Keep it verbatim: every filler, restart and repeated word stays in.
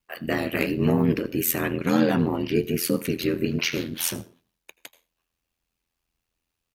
da Raimondo di Sangro alla moglie di suo figlio Vincenzo.